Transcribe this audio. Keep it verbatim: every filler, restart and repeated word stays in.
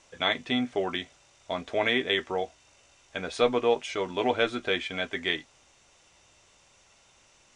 in nineteen forty on the twenty-eighth of April, and the subadults showed little hesitation at the gate.